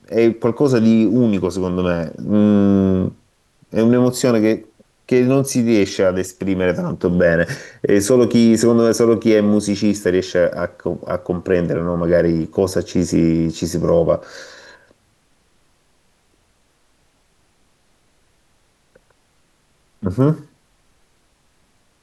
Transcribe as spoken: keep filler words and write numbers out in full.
è qualcosa di unico secondo me. Mm, è un'emozione che, che non si riesce ad esprimere tanto bene. E solo chi, secondo me, solo chi è musicista riesce a, co- a comprendere, no? Magari cosa ci si, ci si prova. Mhm.